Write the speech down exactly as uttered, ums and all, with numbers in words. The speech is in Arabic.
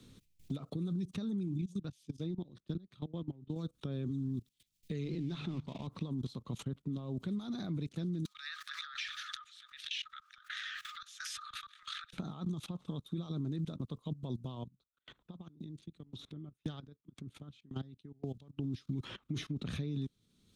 لا كنا بنتكلم انجليزي، بس زي ما قلت لك هو موضوع آم، آه، ان احنا نتاقلم بثقافتنا، وكان معانا امريكان من ولايات تانية عايشين في نفس بيت الشباب ده، بس الثقافات مختلفه، قعدنا فتره طويله على ما نبدا نتقبل بعض. طبعا انت كمسلمه في عادات ما تنفعش معاكي، وهو برضو مش م- مش متخيل